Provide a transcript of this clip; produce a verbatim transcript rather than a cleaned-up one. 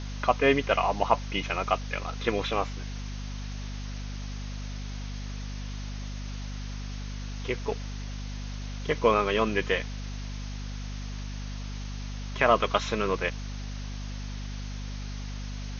家庭見たらあんまハッピーじゃなかったような気もしますね。結構結構なんか読んでてキャラとか死ぬので